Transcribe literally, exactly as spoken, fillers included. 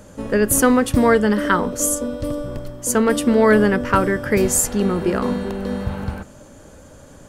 that it's so much more than a house, so much more than a powder-crazed ski-mobile.